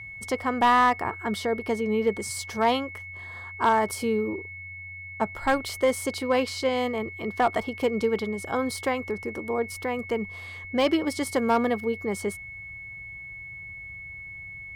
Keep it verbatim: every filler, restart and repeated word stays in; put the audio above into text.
to come back. I'm sure because he needed the strength uh, to approach this situation and, and felt that he couldn't do it in his own strength or through the Lord's strength. And maybe it was just a moment of weakness. His